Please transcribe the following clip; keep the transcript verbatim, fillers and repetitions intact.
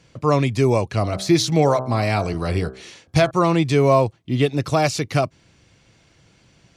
Pepperoni Duo coming up. See, this is more up my alley right here. Pepperoni Duo. You're getting the classic cup.